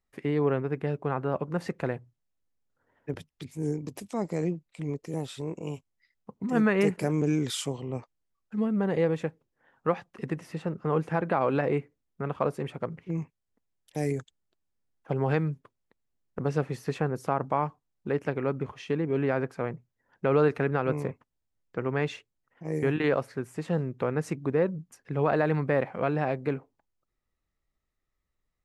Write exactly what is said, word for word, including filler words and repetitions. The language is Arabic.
في ايه؟ والراوندات الجايه هتكون عددها أكبر، نفس الكلام. بت- بت- بتدفع قريب كلمتين عشان ايه؟ ت- المهم ايه؟ تكمل الشغلة. المهم انا ايه يا باشا، رحت اديت السيشن، انا قلت هرجع اقول لها ايه ان انا خلاص ايه مش هكمل. مم. ايوه. فالمهم بس في السيشن الساعه أربعة لقيت لك الواد بيخش لي بيقول لي عايزك ثواني، لو الواد اللي كلمني على مم. الواتساب. قلت له ماشي. بيقول ايوه. لي اصل السيشن بتوع الناس الجداد اللي هو قال عليهم امبارح وقال لي هاجله.